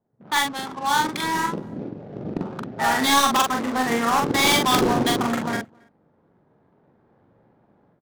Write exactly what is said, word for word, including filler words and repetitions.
Tayo berkeluarga. Soalnya bapak juga dari Rote, mau